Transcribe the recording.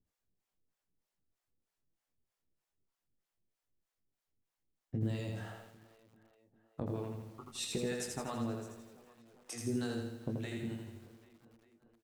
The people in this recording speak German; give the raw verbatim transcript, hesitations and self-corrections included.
Nee, aber ich finde, jetzt kann man halt die Sinne vom Leben